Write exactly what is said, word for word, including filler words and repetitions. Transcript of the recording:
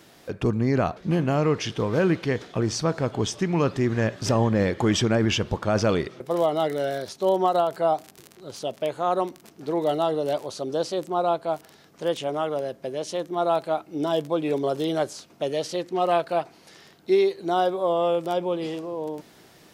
turnira, ne naročito velike, ali svakako stimulativne za one koji su najviše pokazali. Prva nagrada je sto maraka sa peharom, druga nagrada je osamdeset maraka, treća nagrada je pedeset maraka, najbolji omladinac pedeset maraka i naj, najbolji